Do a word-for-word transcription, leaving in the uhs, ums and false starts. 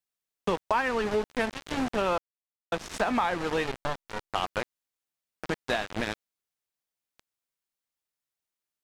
So finally, we'll transition to a semi-related topic, which that minute.